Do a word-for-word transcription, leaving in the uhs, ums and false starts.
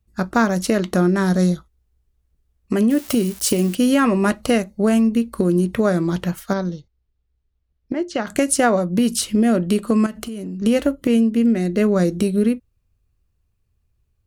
Apar achiel ton ariyo. Manyuti chieng' gi yamo matek weng' dhi konyi tuoyo matafali. Me chake cha wabich me odiko matin liero piny bi mede y digri